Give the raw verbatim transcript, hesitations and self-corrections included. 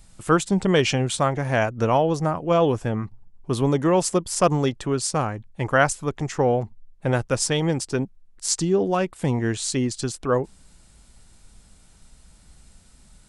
The first intimation Usanga had that all was not well with him was when the girl slipped suddenly to his side and grasped the control, and at the same instant, steel-like fingers seized his throat.